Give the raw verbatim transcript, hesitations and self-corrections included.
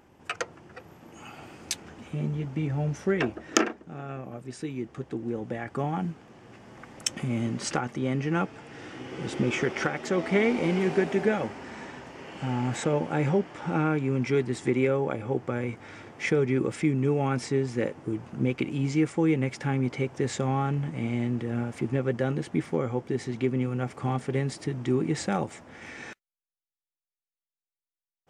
and you'd be home free. Uh, obviously you'd put the wheel back on and start the engine up. Just make sure track's okay and you're good to go. Uh, so I hope uh, you enjoyed this video. I hope I showed you a few nuances that would make it easier for you next time you take this on, and uh, if you've never done this before, I hope this has given you enough confidence to do it yourself.